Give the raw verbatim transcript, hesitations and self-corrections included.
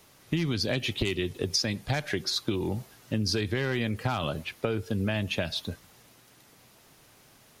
He was educated at Saint Patrick's School and Xaverian College, both in Manchester.